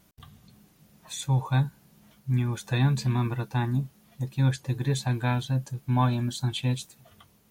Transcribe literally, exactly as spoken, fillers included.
"Suche, nieustające mamrotanie jakiegoś tygrysa gazet w mojem sąsiedztwie."